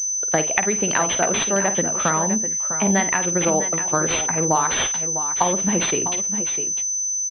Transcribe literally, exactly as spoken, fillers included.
like everything else like that was stored up in Chrome. Up in Chrome. And then as a result, of course, I lost, I lost all of my saved, all of my saved